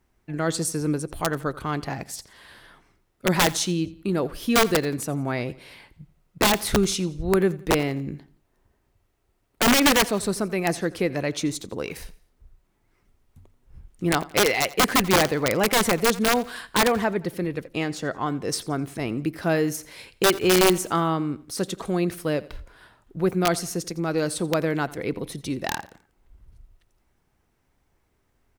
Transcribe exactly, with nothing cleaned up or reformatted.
narcissism as a part of her context, or had she, you know, healed it in some way, that's who she would have been. Or maybe that's also something as her kid that I choose to believe. You know, it, it could be either way. Like I said, there's no, I don't have a definitive answer on this one thing, because it is um, such a coin flip with narcissistic mothers as to whether or not they're able to do that.